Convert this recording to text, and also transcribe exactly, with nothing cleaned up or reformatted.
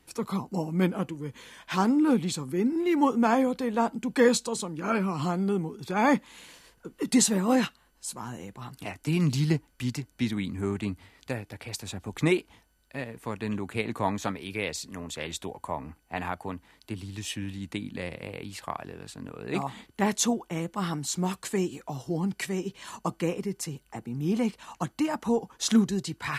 efterkommere, men at du vil handle lige så venlig mod mig og det land, du gæster, som jeg har handlet mod dig. Det sværger jeg, svarede Abraham. Ja, det er en lille, bitte beduinhøvding, der, der kaster sig på knæ øh, for den lokale konge, som ikke er nogen særlig stor konge. Han har kun det lille sydlige del af, af Israel eller sådan noget, ikke? Og der tog Abraham småkvæg og hornkvæg og gav det til Abimelek, og derpå sluttede de pagt